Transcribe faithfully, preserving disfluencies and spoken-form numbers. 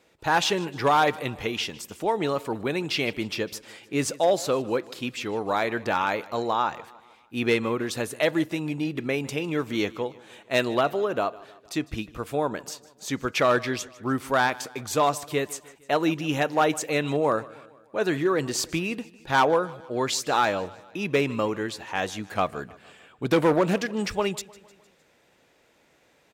Passion, drive, and patience. The formula for winning championships is also what keeps your ride or die alive. eBay Motors has everything you need to maintain your vehicle and level it up to peak performance. Superchargers, roof racks, exhaust kits, L E D headlights, and more. Whether you're into speed, power, or style, eBay Motors has you covered. With over one hundred twenty